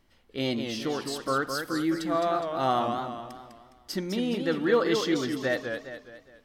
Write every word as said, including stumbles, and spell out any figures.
in, in short, short spurts, spurts for Utah. Um, to me, the real issue is that